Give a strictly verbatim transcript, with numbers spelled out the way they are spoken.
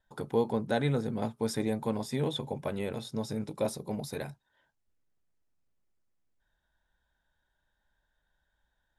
que puedo contar y los demás pues serían conocidos o compañeros. No sé en tu caso cómo será.